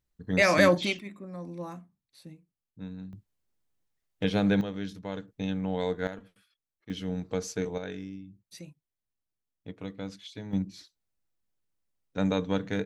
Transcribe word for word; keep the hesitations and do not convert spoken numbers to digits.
É, o- é o Conhecidos. típico no de lá, sim. Uhum. Eu já andei uma vez de barco em- no Algarve, fiz um passeio lá e, Sim. e por acaso gostei muito. Andar de barco é,